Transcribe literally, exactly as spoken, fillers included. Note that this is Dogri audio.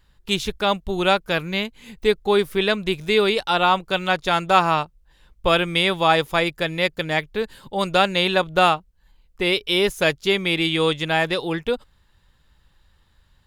किश कम्म पूरा करने ते कोई फिल्म दिखदे होई अराम करना चांह्‌दा हा, पर में वाई-फाई कन्नै कनैक्ट होंदा नेईं लभदा, ते एह् सच्चैं मेरी योजनाएं दे उल्ट...